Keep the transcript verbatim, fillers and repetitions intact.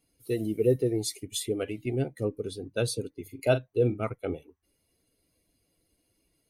De llibreta d'inscripció marítima cal presentar certificat d'embarcament.